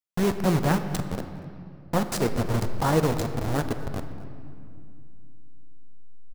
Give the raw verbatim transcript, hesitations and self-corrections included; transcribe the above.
When you come back to it, once they become idols of the marketplace.